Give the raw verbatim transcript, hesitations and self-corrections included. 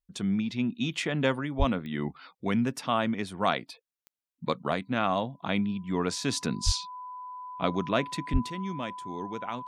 to meeting each and every one of you when the time is right. But right now, I need your assistance. I would like to continue my tour without